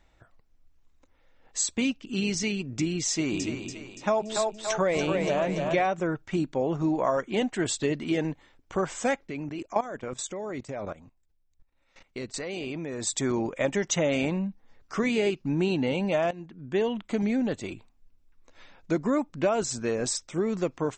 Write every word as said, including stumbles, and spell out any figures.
Speakeasy D C helps, helps train, train and, and gather people who are interested in perfecting the art of storytelling. Its aim is to entertain, create meaning, and build community. The group does this through the performance